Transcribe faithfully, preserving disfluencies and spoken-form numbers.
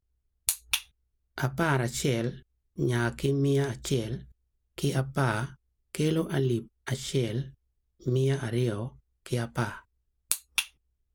Aparacel nyaka ki mia acel ki apar kelo alip acel mia aryo ki apar.